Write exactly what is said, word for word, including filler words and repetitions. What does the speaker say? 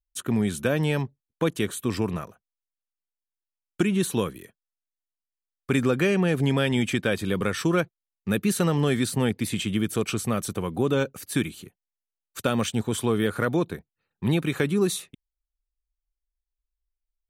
изданиям по тексту журнала. Предисловие. Предлагаемая вниманию читателя брошюра написана мной весной тысяча девятьсот шестнадцатого года в Цюрихе. В тамошних условиях работы мне приходилось